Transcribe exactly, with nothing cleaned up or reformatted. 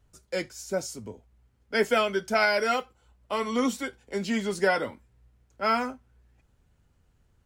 accessible. They found it tied up, unloosed it, and Jesus got on it. Huh?